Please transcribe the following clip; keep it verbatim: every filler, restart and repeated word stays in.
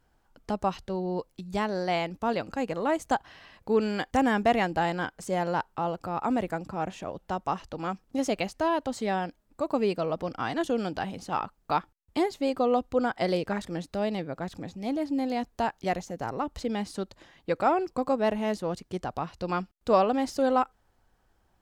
tapahtuu jälleen paljon kaikenlaista, kun tänään perjantaina siellä alkaa American Car Show-tapahtuma. Ja se kestää tosiaan koko viikonlopun aina sunnuntaihin saakka. Ensi viikonloppuna, eli kahdeskymmenestoinen kahdeskymmenesneljäs neljättä järjestetään lapsimessut, joka on koko perheen suosikkitapahtuma. Tuolla messuilla